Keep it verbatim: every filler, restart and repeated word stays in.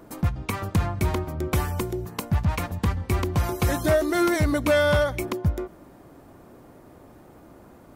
Ite miri mi gbe